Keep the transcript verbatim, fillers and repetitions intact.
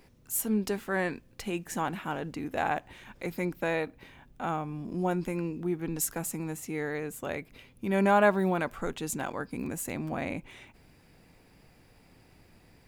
some different takes on how to do that. I think that um, one thing we've been discussing this year is like, you know, not everyone approaches networking the same way.